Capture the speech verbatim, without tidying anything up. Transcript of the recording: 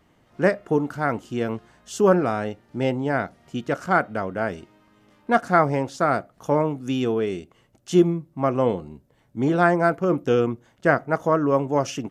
และผลข้างเคียงส่วนหลายแม่นยากที่จะคาดเดาได้นักข่าวแห่งชาติของ วี โอ เอ จิม มาโลนมีรายงานเพิ่มเติมจากนครหลวงวอชิง